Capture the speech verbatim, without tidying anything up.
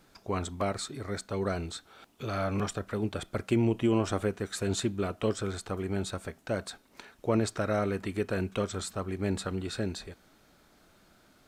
quants bars i restaurants. La nostra pregunta és per quin motiu no s'ha fet extensible a tots els establiments afectats? Quan estarà l'etiqueta en tots els establiments amb llicència?